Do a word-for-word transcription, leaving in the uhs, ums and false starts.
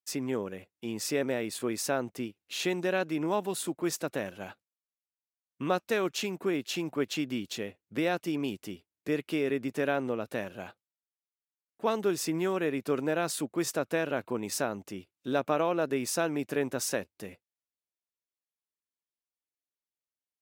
Signore, insieme ai suoi santi, scenderà di nuovo su questa terra. Matteo cinque e cinque ci dice: beati i miti, perché erediteranno la terra. Quando il Signore ritornerà su questa terra con i santi, la parola dei Salmi trentasette.